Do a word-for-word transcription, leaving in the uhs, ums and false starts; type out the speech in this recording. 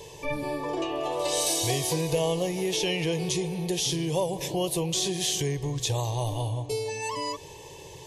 每次到了夜深人静的时候，我总是睡不着。